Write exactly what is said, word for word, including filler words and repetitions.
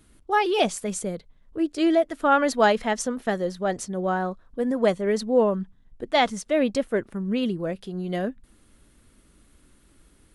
"Why, yes," they said. "We do let the farmer's wife have some feathers once in a while when the weather is warm, but that is very different from really working, you know."